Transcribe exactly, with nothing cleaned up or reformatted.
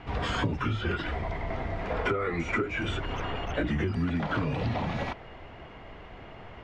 Focus it. Time stretches, and you get really calm.